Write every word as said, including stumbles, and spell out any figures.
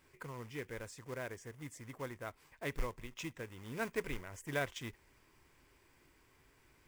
tecnologie per assicurare servizi di qualità ai propri cittadini. In anteprima, a stilarci